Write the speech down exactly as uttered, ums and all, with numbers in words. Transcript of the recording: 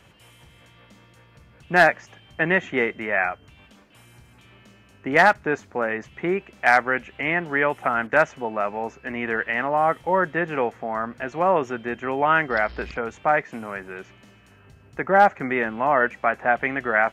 Next, initiate the app. The app displays peak, average, and real-time decibel levels in either analog or digital form, as well as a digital line graph that shows spikes and noises. The graph can be enlarged by tapping the graph